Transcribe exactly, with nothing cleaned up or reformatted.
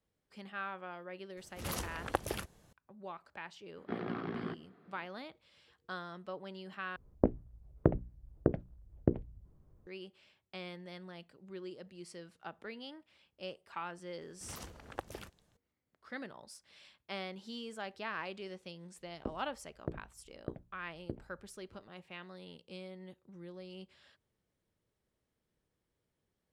can have a regular psychopath walk past you and not be violent. Um, but when you have and then like really abusive upbringing, it causes criminals. And he's like, yeah, I do the things that a lot of psychopaths do. I purposely put my family in really